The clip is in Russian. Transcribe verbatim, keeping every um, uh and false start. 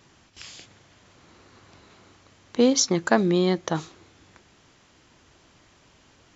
песня комета